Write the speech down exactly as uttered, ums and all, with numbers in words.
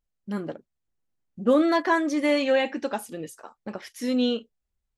なんだろう。どんな感じで予約とかするんですか？なんか普通に